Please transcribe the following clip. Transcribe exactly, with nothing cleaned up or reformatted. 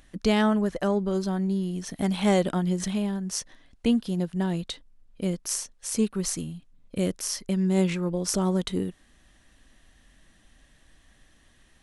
down with elbows on knees and head on his hands, thinking of night, its secrecy, its immeasurable solitude.